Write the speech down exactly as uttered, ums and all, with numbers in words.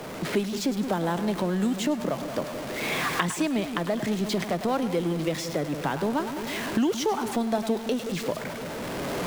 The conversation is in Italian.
felice di parlarne con Lucio Brotto. Assieme ad altri ricercatori dell'Università di Padova, Lucio ha fondato Etifor,